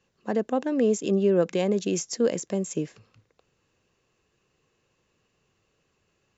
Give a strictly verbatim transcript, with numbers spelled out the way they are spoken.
But the problem is in Europe the energy is too expensive.